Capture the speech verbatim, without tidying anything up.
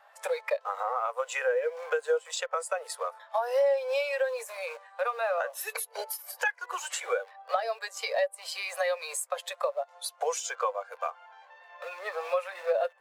w trójkę. Aha, a wodzirejem będzie oczywiście pan Stanisław. Ojej, nie ironizuj, Romeo. A ty, ty, ty, tak tylko rzuciłem. Mają być jacyś jej znajomi z Paszczykowa. Z Puszczykowa chyba. Nie wiem, możliwe, a